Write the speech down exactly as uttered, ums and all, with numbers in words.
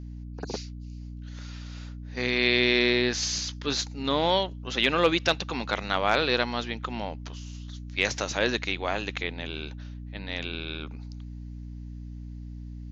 Eh, pues no, o sea, yo no lo vi tanto como carnaval, era más bien como pues fiesta, ¿sabes? De que igual, de que en el, en el